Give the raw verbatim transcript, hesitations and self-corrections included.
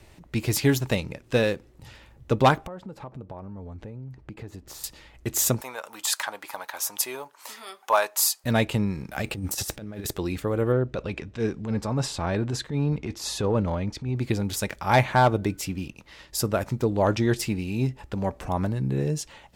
because here's the thing, the the black bars on the top and the bottom are one thing because it's it's something that we just kind of become accustomed to. Mm-hmm. But and I can I can suspend my disbelief or whatever, but like the when it's on the side of the screen, it's so annoying to me because I'm just like, I have a big T V, so that I think the larger your T V, the more prominent it is.